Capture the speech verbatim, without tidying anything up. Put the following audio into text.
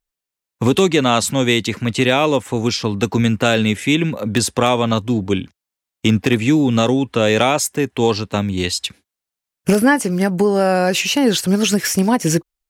В итоге на основе этих материалов вышел документальный фильм «Без права на дубль». Интервью Наруто и Расты тоже там есть. Вы знаете, у меня было ощущение, что мне нужно их снимать и записывать